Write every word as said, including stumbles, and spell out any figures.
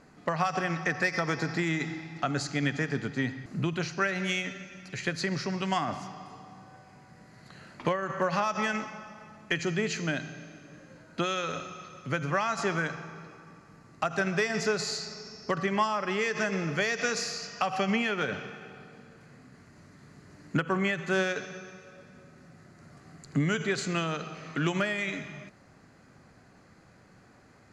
Për hatrin e tekave të tij, a meskinitetit të tij, du të shpreh një shqetësim shumë të madh për përhapjen e çuditshme të vetvrasjeve, a tendencës për t'i marrë jetën vetes a fëmijëve nëpërmjet mytjes në lumej,